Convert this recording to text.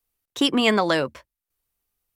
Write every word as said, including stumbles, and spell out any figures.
Keep me in the loop.